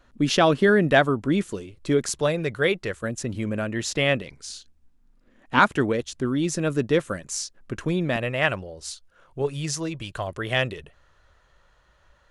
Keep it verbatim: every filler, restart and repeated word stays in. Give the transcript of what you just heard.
We shall here endeavor briefly to explain the great difference in human understandings, after which the reason of the difference between men and animals will easily be comprehended.